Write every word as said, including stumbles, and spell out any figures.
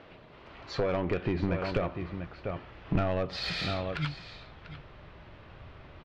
so I don't get these mixed up. These mixed up. Now let's now let's